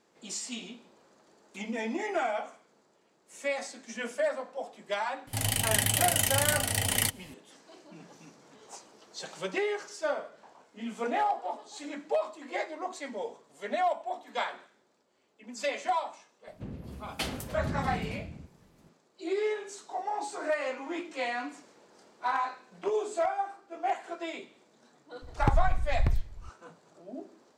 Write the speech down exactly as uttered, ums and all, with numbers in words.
Ici, il est une heure, faire ce que je fais au Portugal en deux heures huit minutes. Ce que veut dire, ça, il venait au Portugal, c'est les Portugais de Luxembourg, venaient au Portugal. Il me disait, Georges, va travailler. Il commencerait le week-end à douze heures de mercredi. Travail fait. Ou